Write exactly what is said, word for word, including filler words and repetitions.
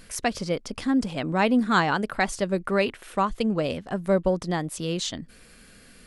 expected it to come to him riding high on the crest of a great frothing wave of verbal denunciation.